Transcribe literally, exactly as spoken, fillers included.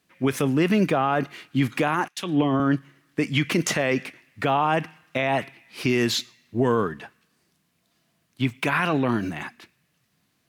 with the living God, you've got to learn that you can take God at his word. You've got to learn that.